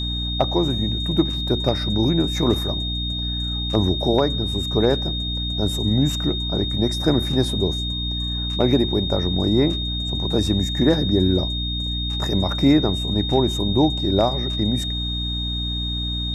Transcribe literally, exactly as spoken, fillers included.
à cause d'une toute petite tache brune sur le flanc. Un veau correct dans son squelette, dans son muscle, avec une extrême finesse d'os. Malgré des pointages moyens, son potentiel musculaire est bien là, très marqué dans son épaule et son dos qui est large et musclé.